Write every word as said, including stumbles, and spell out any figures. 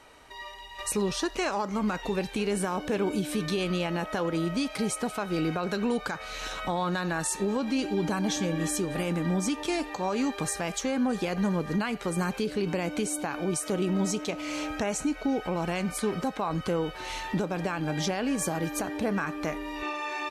Slušate odlomak uvertire za operu Ifigenija na Tauridi Kristofa Vilibalda Gluka. Ona nas uvodi u današnju emisiju Vreme muzike, koju posvećujemo jednom od najpoznatijih libretista u istoriji muzike, pesniku Lorenzu da Ponteu. Dobar dan vam želi Zorica Premate.